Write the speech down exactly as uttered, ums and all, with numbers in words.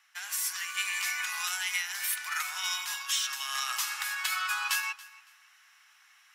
Счастливая в прошлом.